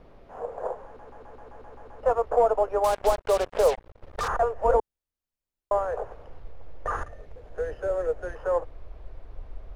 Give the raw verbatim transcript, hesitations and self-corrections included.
Seven portable, you want one, go to two. Seven portable. thirty-seven to thirty-seven.